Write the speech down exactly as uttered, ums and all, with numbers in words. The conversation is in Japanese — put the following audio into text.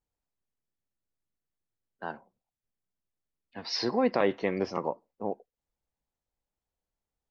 なるほど。いやすごい体験です。なんか、お